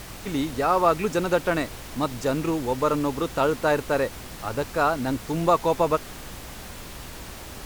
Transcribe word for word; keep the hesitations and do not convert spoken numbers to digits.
ಇಲ್ಲಿ ಯಾವಾಗ್ಲೂ ಜನದಟ್ಟಣೆ ಮತ್ ಜನ್ರು ಒಬ್ಬರನ್ನೊಬ್ರು ತಳ್ತಾ ಇರ್ತಾರೆ. ಅದಕ್ಕ ನಂಗ್ ತುಂಬಾ ಕೋಪ ಬರ್